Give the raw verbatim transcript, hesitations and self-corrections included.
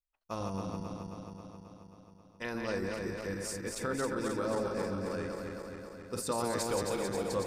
Um, and like, it, it's, it turned out really well, and like, the song I still think is